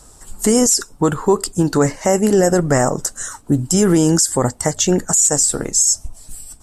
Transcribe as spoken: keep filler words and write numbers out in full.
This would hook into a heavy leather belt with D-rings for attaching accessories.